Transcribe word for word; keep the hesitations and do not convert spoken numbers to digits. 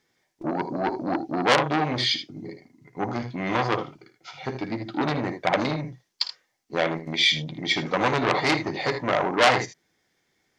و و و وبرضه مش م وجهة النظر في الحتّة دي بتقول إن التعليم يعني مش مش الضمان الوحيد للحكمة أو الوعي